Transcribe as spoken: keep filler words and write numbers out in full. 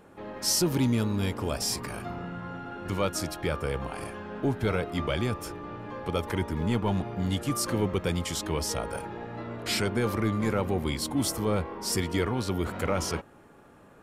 Современная классика. двадцать пятое мая. Опера и балет под открытым небом Никитского ботанического сада. Шедевры мирового искусства среди розовых красок